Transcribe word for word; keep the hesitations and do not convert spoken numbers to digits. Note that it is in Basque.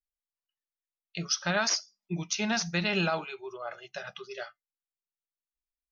Euskaraz gutxienez bere lau liburu argitaratu dira.